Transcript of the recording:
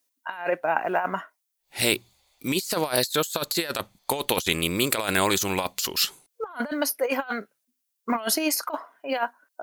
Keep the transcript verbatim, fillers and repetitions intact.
ääripääelämä. Hei, missä vaiheessa, jos sä oot sieltä kotoisin, niin minkälainen oli sun lapsuus? Mä oon tämmöistä ihan, mulla on sisko ja